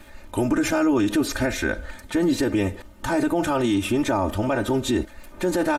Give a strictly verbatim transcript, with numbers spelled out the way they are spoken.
恐怖的杀戮也就此开始。珍妮这边，她也在工厂里寻找同伴的踪迹。正在她